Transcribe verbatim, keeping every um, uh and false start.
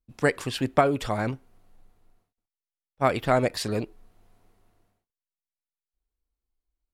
Breakfast with Bow Time. Party Time, excellent.